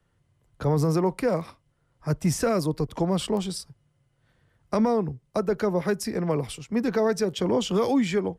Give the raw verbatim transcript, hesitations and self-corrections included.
כמה זמן זה לוקח? הטיסה הזאת עד קומה שלוש עשרה. אמרנו, עד דקה וחצי אין מה לחשוש. מדקה וחצי עד שלוש, ראוי שלא.